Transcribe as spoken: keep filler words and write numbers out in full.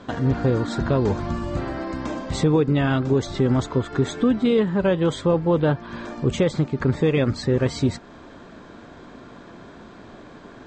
Михаил Соколов. Сегодня гости московской студии «Радио Свобода», участники конференции «Российская